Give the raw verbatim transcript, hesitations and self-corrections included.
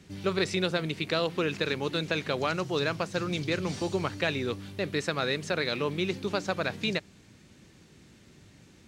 Los vecinos damnificados por el terremoto en Talcahuano podrán pasar un invierno un poco más cálido. La empresa Mademsa regaló mil estufas a parafina